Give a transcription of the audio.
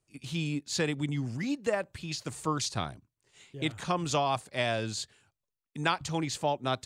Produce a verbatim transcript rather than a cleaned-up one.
he said when you read that piece the first time, yeah. it comes off as not Tony's fault, not